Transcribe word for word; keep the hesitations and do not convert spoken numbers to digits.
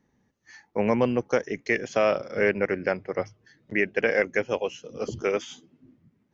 Уҥа муннукка икки саа өйөннөрүллэн турар, биирдэрэ эргэ соҕус ыскыыс